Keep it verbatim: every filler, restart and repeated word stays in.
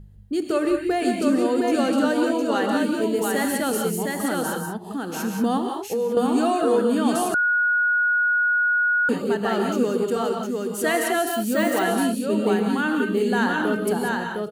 nítorí pé ìdíwọ̀n ojú ọjọ́ yóò wà ní ìpele Celsius mọ́kànlá ṣùgbọ́n oòrùn yóò ràn ní ọ̀sán. Ìyípadà ojú ọjọ́ Celsius yóò wà ní ìpele márùnléláàádọ́ta.